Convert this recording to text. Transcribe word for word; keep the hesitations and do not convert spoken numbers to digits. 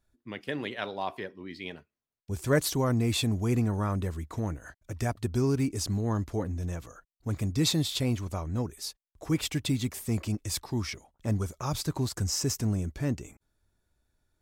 McKinley out of Lafayette, Louisiana. With threats to our nation waiting around every corner, adaptability is more important than ever. When conditions change without notice, quick strategic thinking is crucial. And with obstacles consistently impending,